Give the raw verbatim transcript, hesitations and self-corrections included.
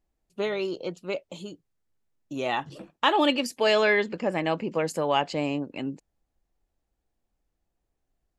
very, it's very, he, yeah. I don't want to give spoilers because I know people are still watching and